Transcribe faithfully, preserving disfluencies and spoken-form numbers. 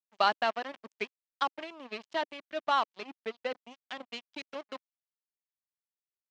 ਵਾਤਾਵਰਣ ਉੱਤੇ ਆਪਣੇ ਨਿਵੇਸ਼ਾਂ ਦੇ ਪ੍ਰਭਾਵ ਲਈ ਬਿਲਡਰ ਦੀ ਅਣਦੇਖੀ ਤੋਂ ਦੁੱਖ